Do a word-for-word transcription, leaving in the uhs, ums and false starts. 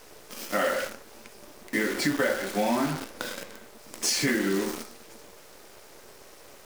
Alright. Here, two practice. One, two,